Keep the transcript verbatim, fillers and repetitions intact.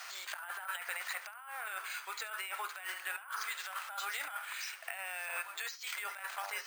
qui par hasard ne la connaîtraient pas, euh, auteur des Héros de Valdemar, plus de vingt-cinq volumes, euh, deux cycles urban fantasy